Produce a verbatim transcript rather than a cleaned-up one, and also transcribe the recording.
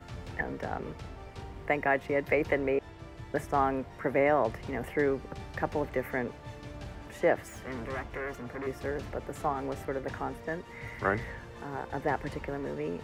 And um, thank God she had faith in me. The song prevailed, you know, through a couple of different shifts in directors and producers, but the song was sort of the constant right. uh, of that particular movie.